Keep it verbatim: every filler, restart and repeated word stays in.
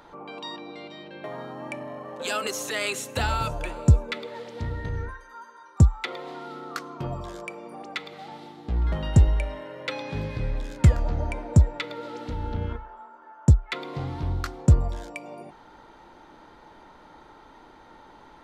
Yo, this ain't stopping.